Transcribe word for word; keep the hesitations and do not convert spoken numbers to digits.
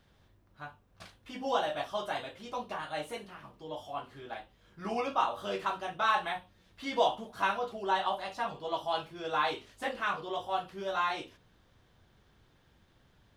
ฮะพี่พูดอะไรไปเข้าใจไหมพี่ต้องการอะไรเส้นทางของตัวละครคืออะไรรู้หรือเปล่าเคยทำกันบ้านไหมพี่บอกทุกครั้งว่า True Line of Action ของตัวละครคืออะไรเส้นทางของตัวละครคืออะไร